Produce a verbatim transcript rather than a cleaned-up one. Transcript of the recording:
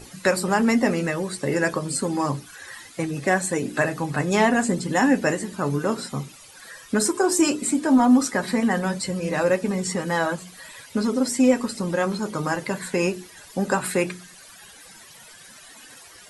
Personalmente a mí me gusta, yo la consumo en mi casa y para acompañar las enchiladas me parece fabuloso. Nosotros sí, sí tomamos café en la noche, mira, ahora que mencionabas, nosotros sí acostumbramos a tomar café, un café